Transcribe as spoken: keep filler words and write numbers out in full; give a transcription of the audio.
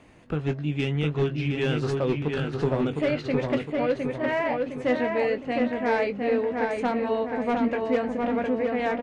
Sprawiedliwie, niegodziwie zostały potraktowane. Chcę jeszcze mieszkać w Polsce, chcę, żeby ten kraj był tak samo poważnie traktujący prawa człowieka jak